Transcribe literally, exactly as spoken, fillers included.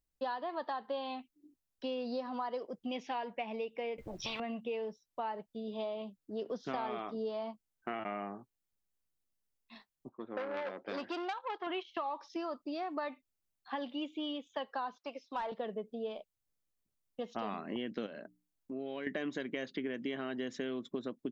याद है बताते हैं कि ये हमारे उतने साल पहले के जीवन के उस पार की है, ये उस साल हाँ, की है। हाँ। उसको समझ में आता तो है। लेकिन ना वो थोड़ी शॉक सी होती है बट हल्की-सी सार्कास्टिक स्माइल कर देती है क्रिस्टन। हाँ, ये तो है। वो ऑल टाइम सार्कास्टिक रहती है, हाँ, जैसे उसको सब कुछ